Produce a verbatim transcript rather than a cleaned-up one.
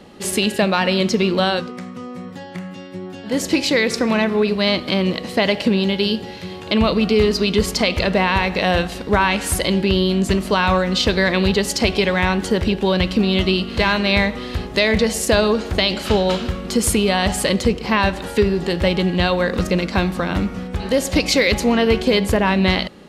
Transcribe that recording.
see somebody and to be loved. This picture is from whenever we went and fed a community. And what we do is we just take a bag of rice and beans and flour and sugar, and we just take it around to the people in a community down there. They're just so thankful to see us and to have food that they didn't know where it was going to come from. This picture, it's one of the kids that I met